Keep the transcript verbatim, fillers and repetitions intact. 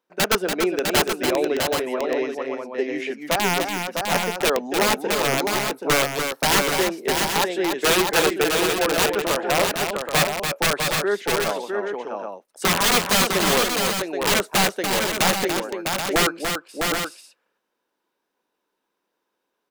That doesn't mean that this is the only twenty-one days that you should fast. I think there are lots of times where fasting is actually very beneficial for our health, for our spiritual health. So how does fasting work? How does fasting work? Fasting works. works.